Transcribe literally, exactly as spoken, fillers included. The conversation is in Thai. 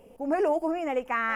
กูไม่รู้กูไม่มีนาฬิกา